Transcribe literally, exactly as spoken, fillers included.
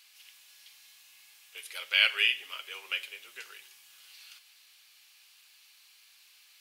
But if you've got a bad read, you might be able to make it into a good read.